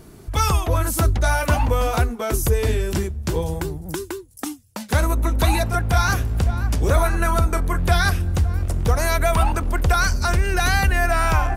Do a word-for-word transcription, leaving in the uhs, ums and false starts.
ஒரு சொத்தா நம்ம அன்ப சேமிப்போம். கருவுக்குள் கைய தொட்டா உறவண்ண வந்து புட்டா துணையாக வந்து புட்டா அல்ல நேரா